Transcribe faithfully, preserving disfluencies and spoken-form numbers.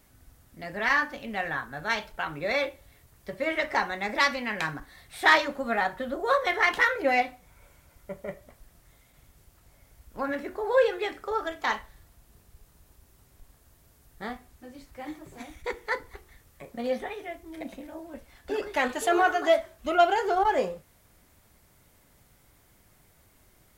Negrada e na lama. Vai-te para a mulher, te fez a cama, negrada e na lama. Sai o cobrado do homem, vai para a mulher. O homem ficou bom e a mulher ficou a gritar. Hã? Mas isto canta-se, é? Maria Zoira me ensinou hoje. Canta-se a moda de, do labrador, hein?